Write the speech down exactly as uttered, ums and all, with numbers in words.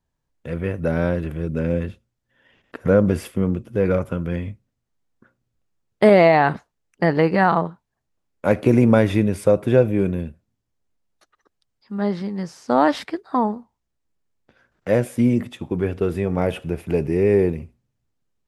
É verdade, é verdade. Caramba, esse filme é muito legal também. É, é legal. Aquele Imagine Só, tu já viu, né? Imagine só, acho que não. É sim, que tinha o cobertorzinho mágico da filha dele.